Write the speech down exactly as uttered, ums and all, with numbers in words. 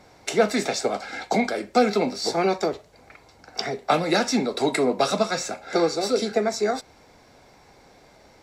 気がついた人が今回いっぱいいると思うんです。その通り。はい。あの家賃の東京のバカバカしさ。どうぞ聞いてますよ。